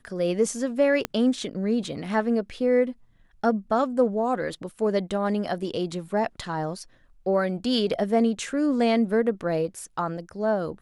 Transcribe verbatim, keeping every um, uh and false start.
This is a very ancient region, having appeared above the waters before the dawning of the age of reptiles, or indeed of any true land vertebrates on the globe.